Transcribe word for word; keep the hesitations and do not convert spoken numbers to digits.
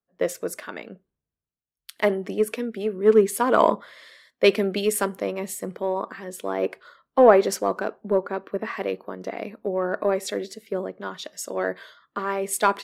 this was coming. And these can be really subtle. They can be something as simple as like, oh, I just woke up woke up with a headache one day, or oh, I started to feel like nauseous, or I stopped